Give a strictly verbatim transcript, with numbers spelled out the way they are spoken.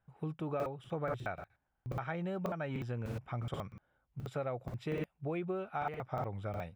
हुलथुगाव सबायझार बाहायनो बानायो जोङो फांसन बोसोराव खनसे बयबो आइ आफा रंजानाय